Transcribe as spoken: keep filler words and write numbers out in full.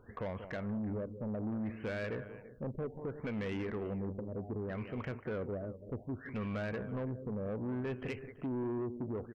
Amerikanska nyheterna Louis R. En podcast med mig, Ronny Berggren, som kan stödja på kursnummer noll noll trettio tjugoåtta.